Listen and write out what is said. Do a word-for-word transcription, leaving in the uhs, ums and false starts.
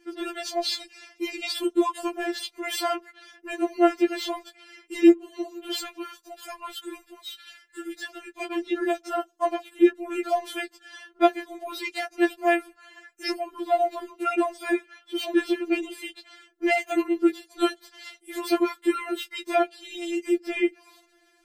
De l'adolescence, il est sous d'autres baisses plus simples, mais non moins intéressantes. Il est bon de savoir, contrairement à ce que l'on pense, que Luther n'avait pas banni le latin, en particulier pour les grandes fêtes, malgré nombreux écarts, bref, bref. Je propose d'en entendre deux d'entre elles, ce sont des œuvres magnifiques, mais alors une petite note, il faut savoir que l'hospital qui était